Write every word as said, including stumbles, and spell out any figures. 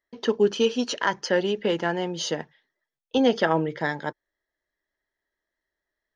تو قوطی هیچ عطاری پیدا نمیشه. اینه که آمریکا انقدر